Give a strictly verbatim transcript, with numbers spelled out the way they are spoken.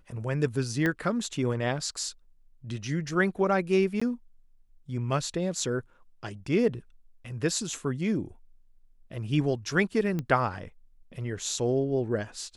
And when the vizier comes to you and asks, "Did you drink what I gave you?" you must answer, "I did, and this is for you." And he will drink it and die, and your soul will rest.